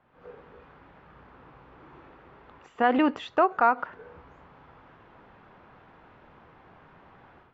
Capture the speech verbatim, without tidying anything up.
салют что как